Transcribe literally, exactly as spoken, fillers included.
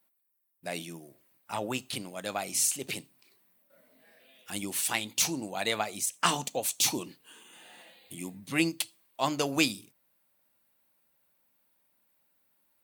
that you awaken whatever is sleeping. And you fine tune whatever is out of tune. You bring on the way